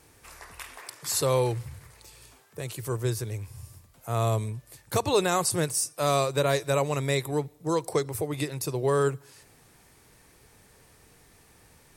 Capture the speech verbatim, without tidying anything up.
So, thank you for visiting. A um, couple announcements uh, that I that I want to make real, real quick before we get into the Word.